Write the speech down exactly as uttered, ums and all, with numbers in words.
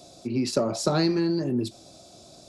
He saw Simon and his